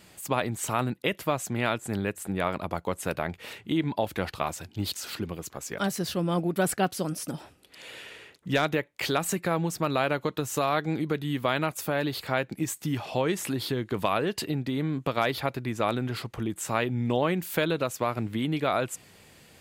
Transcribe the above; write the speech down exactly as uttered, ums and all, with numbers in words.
Zwar in Zahlen etwas mehr als in den letzten Jahren, aber Gott sei Dank eben auf der Straße nichts Schlimmeres passiert. Das ist schon mal gut. Was gab's sonst noch? Ja, der Klassiker, muss man leider Gottes sagen, über die Weihnachtsfeierlichkeiten ist die häusliche Gewalt. In dem Bereich hatte die saarländische Polizei neun Fälle. Das waren weniger als